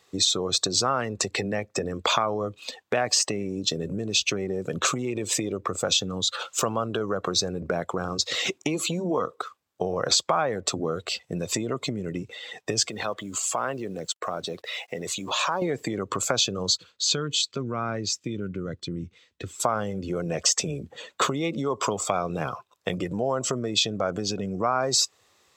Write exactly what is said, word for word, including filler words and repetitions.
resource designed to connect and empower backstage and administrative and creative theater professionals from underrepresented backgrounds. If you work or aspire to work in the theater community, this can help you find your next project. And if you hire theater professionals, search the Rise Theater Directory to find your next team. Create your profile now and get more information by visiting rise